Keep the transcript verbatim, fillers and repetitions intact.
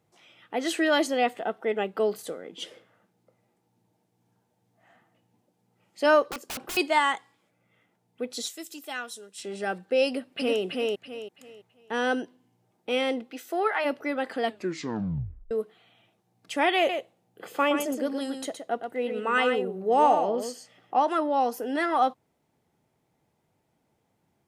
I just realized that I have to upgrade my gold storage. So, let's upgrade that, which is fifty thousand, which is a big pain. pain, pain, pain, pain. Um, and before I upgrade my collector's room, to try to find, find some, some good loot, loot to upgrade, upgrade my walls, walls, all my walls, and then I'll upgrade